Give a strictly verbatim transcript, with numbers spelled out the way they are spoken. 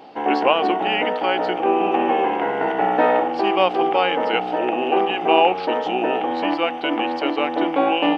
Es war so gegen dreizehn Uhr. Sie war von beiden sehr froh und ihm war auch schon so. Sie sagte nichts, er sagte nur: